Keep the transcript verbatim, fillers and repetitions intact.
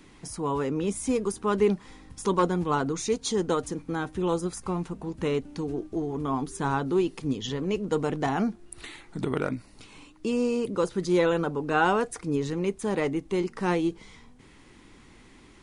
Su ove emisije gospodin Slobodan Vladušić, docent na Filozofskom fakultetu u Novom Sadu i književnik. Dobar dan. Dobar dan. I gospođa Jelena Bogavac, književnica, rediteljka i